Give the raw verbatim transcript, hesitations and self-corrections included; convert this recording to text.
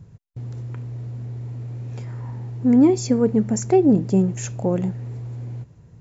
у меня сегодня последний день в школе